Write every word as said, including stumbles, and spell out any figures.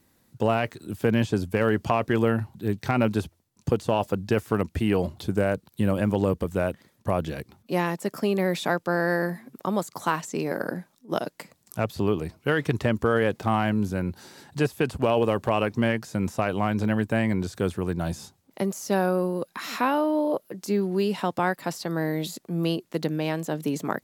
Black finish is very popular. It kind of just puts off a different appeal to that, you know, envelope of that project. Yeah, it's a cleaner, sharper, almost classier look. Absolutely. Very contemporary at times, and it just fits well with our product mix and sight lines and everything, and just goes really nice. And so how do we help our customers meet the demands of these markets?